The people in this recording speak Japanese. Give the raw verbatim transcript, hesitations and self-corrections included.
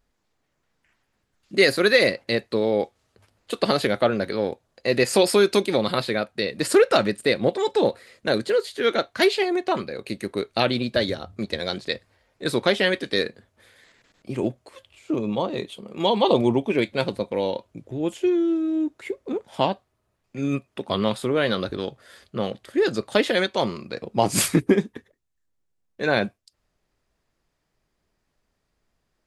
で、それで、えっと、ちょっと話が変わるんだけど、え、で、そう、そういう登記簿の話があって、で、それとは別で、もともと、な、うちの父親が会社辞めたんだよ、結局。アーリーリタイアみたいな感じで。で、そう、会社辞めてて、ろくじゅう前じゃない。まあ、まだろくじゅういってないはずだから、ごじゅうきゅう? はんとかな、それぐらいなんだけど、な、とりあえず会社辞めたんだよ、まず。え、なんか、